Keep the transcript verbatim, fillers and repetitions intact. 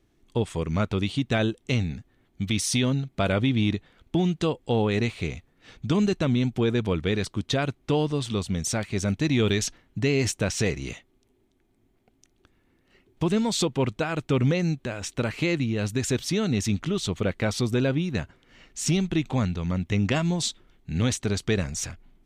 o formato digital en visión para vivir punto org, donde también puede volver a escuchar todos los mensajes anteriores de esta serie. Podemos soportar tormentas, tragedias, decepciones, incluso fracasos de la vida, siempre y cuando mantengamos nuestra esperanza.